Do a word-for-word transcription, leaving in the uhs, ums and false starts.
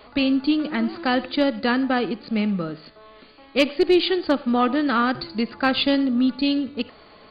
painting and sculpture done by its members. Exhibitions of modern art, discussion, meeting,